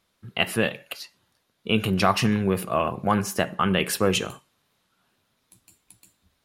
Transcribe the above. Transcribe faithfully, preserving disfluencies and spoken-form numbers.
effect in conjunction with a one-step underexposure.